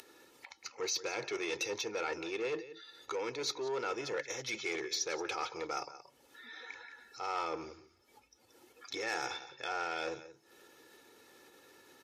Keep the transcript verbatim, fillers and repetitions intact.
respect or the attention that I needed going to school. Now, these are educators that we're talking about. Um, yeah, uh,